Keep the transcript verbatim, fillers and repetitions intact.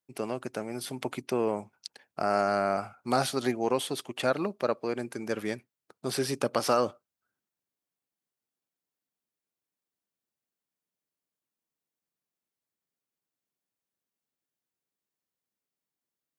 ¿no? Que también es un poquito, ah, más riguroso escucharlo para poder entender bien. No sé si te ha pasado.